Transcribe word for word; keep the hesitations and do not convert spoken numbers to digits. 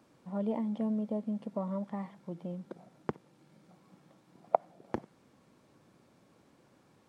حالی انجام میدادیم که با هم قهر بودیم.